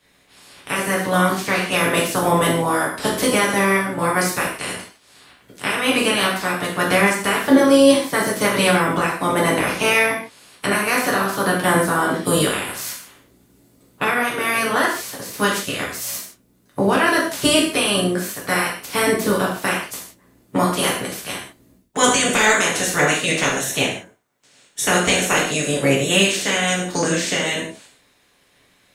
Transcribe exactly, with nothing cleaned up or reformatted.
as if long straight hair makes a woman more put together, more respected. I may be getting off topic, but there is definitely sensitivity around black women and their hair, and I guess it also depends on who you ask. Alright, Mary, let's switch gears. What are the key things that tend to affect multi-ethnic skin? Well, the environment is really huge on the skin. So things like U V radiation, pollution,